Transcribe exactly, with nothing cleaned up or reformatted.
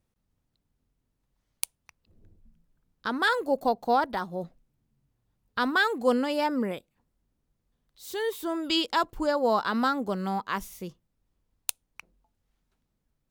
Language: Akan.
Amango kɔkɔɔ da hɔ. Amango no yɛ mmerɛ. Sunsum bi apue wɔ amango no ase.